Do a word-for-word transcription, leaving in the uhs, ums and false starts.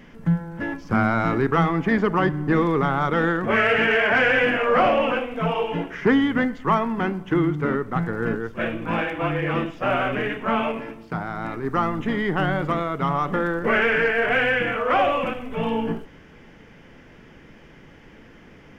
Sally Brown, she's a bright mulatter. Hey, hey, roll and go. She drinks rum and chews tobacco. Spend my money on Sally Brown. Sally Brown, she has a daughter. Hey, hey, roll and go.